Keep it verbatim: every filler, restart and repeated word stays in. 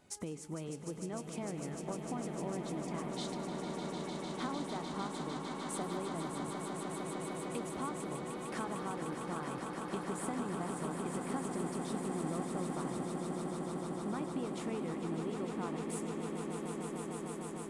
Space wave with no carrier or point of origin attached. How is that possible? Said Levinson. It's possible, Katahata replied, if the sending vessel is accustomed to keeping a low profile. Might be a trader in illegal products.